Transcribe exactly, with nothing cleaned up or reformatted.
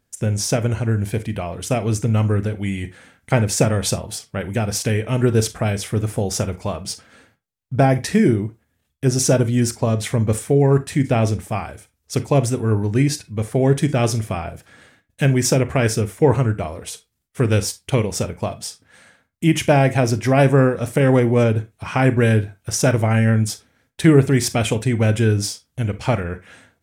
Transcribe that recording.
then seven hundred fifty dollars. That was the number that we kind of set ourselves, right? We got to stay under this price for the full set of clubs. Bag two is a set of used clubs from before two thousand five. So clubs that were released before two thousand five. And we set a price of four hundred dollars for this total set of clubs. Each bag has a driver, a fairway wood, a hybrid, a set of irons, two or three specialty wedges, and a putter.